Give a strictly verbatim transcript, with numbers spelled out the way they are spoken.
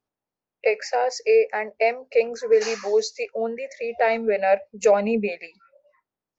Texas A and M Kingsville boasts the only three-time winner, Johnny Bailey.